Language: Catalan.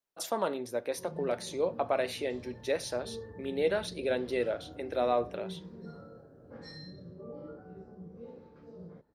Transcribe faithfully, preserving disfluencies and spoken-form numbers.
Els retrats femenins d'aquesta col·lecció apareixien jutgesses, mineres i grangeres, entre d'altres.